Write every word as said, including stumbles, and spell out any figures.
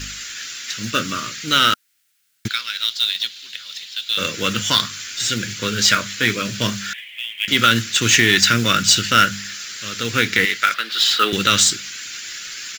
成本嘛。那刚来到这里就不了解这个文化，就是美国的小费文化。一般出去餐馆吃饭，呃，都会给百分之十五到十